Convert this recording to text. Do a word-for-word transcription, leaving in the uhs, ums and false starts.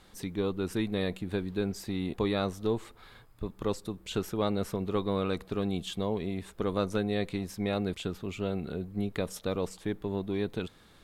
geodezyjnej, jak i w ewidencji pojazdów po prostu przesyłane są drogą elektroniczną i wprowadzenie jakiejś zmiany przez urzędnika w starostwie powoduje też